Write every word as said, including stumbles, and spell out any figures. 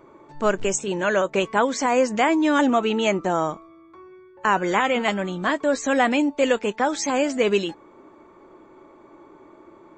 Porque si no lo que causa es daño al movimiento. Hablar en anonimato solamente lo que causa es debilitar.